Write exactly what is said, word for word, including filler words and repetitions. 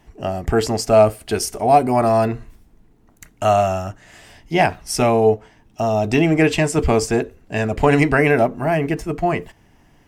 uh, personal stuff, just a lot going on. Uh, yeah, so uh, didn't even get a chance to post it. And the point of me bringing it up, Ryan, get to the point.